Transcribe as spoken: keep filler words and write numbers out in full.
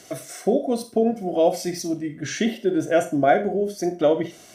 Fokuspunkt, worauf sich so die Geschichte des ersten Mai beruft, sind, glaube ich,